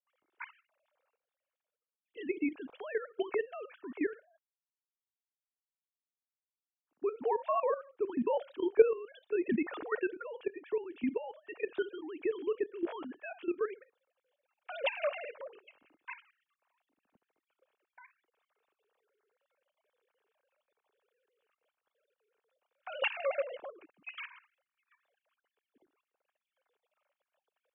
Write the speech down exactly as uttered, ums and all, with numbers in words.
Any decent player will get nuked from here. With more power, the Wii still goes, but it can become more difficult to control a cue ball and consistently get a look at the one after the break.